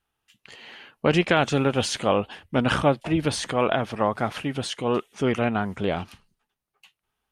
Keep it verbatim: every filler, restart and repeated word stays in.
Wedi gadael yr ysgol, mynychodd Brifysgol Efrog a Phrifysgol Ddwyrain Anglia.